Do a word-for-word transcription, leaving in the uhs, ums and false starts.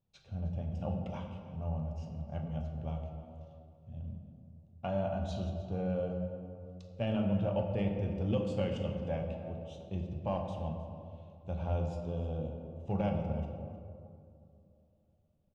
kind of thing. No, black. No, and it's everything has to be black. Um, uh, and so the then I'm going to update the deluxe version of the deck, which is the box one that has the foot editor.